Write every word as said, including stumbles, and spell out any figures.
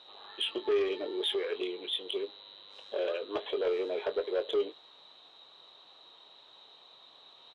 isku dayay inay uga soo celiyay inuusan jirin ma filayo inay hadda dhibaatooyin